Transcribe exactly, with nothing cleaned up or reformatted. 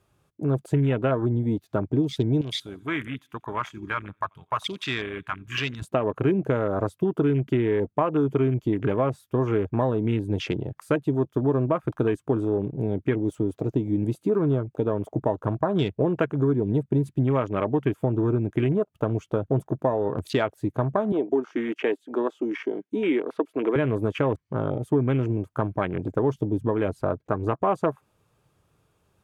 в цене, да, вы не видите там плюсы, минусы, вы видите только ваш регулярный поток. По сути, там движение ставок рынка, растут рынки, падают рынки, для вас тоже мало имеет значения. Кстати, вот Уоррен Баффет, когда использовал первую свою стратегию инвестирования, когда он скупал компании, он так и говорил: мне, в принципе, не важно, работает фондовый рынок или нет, потому что он скупал все акции компании, большую ее часть голосующую, и, собственно говоря, назначал э, свой менеджмент в компанию для того, чтобы избавляться от там запасов,